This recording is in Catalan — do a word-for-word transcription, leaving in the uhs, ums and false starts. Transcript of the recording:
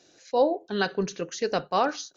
fou en la construcció de ports,